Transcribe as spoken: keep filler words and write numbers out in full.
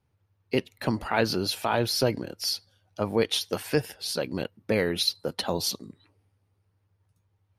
It comprises five segments, of which the fifth segment bears the telson.